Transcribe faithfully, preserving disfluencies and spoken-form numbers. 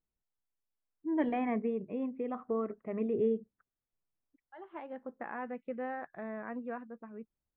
الحمد لله يا نادين، ايه انتي؟ ايه الاخبار؟ بتعملي ايه؟ ولا حاجة، كنت قاعدة كده. آه عندي واحدة صاحبتي